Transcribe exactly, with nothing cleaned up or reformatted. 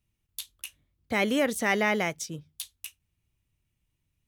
Taliyar ta lalace.